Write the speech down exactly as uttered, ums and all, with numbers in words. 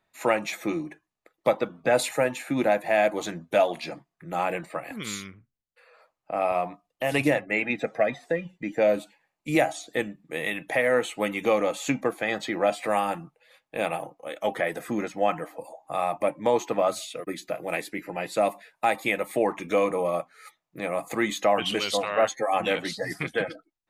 French food. But the best French food I've had was in Belgium, not in France. Hmm. Um, and again, maybe it's a price thing because, yes, in in Paris, when you go to a super fancy restaurant, you know, okay, the food is wonderful. Uh, but most of us, or at least when I speak for myself, I can't afford to go to a, you know, a three-star Michelin star. restaurant yes. every day for dinner.